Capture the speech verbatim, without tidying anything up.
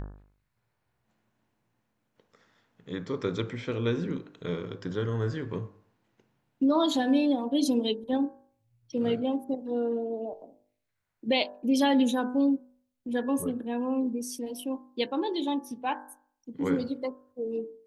Et toi, t'as déjà pu faire l'Asie ou... euh, t'es déjà allé en Asie ou pas? Non, jamais. En vrai, j'aimerais bien. J'aimerais Ouais, bien faire. euh, Ben, déjà, le Japon. Le Japon, c'est ouais, vraiment une destination. Il y a pas mal de gens qui partent. Du coup, je ouais. me dis peut-être que